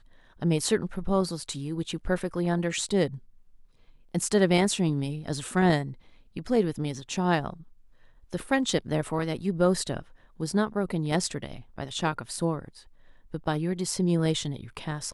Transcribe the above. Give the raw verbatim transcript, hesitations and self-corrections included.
I made certain proposals to you which you perfectly understood. Instead of answering me as a friend, you played with me as a child. The friendship, therefore, that you boast of was not broken yesterday by the shock of swords, but by your dissimulation at your castle.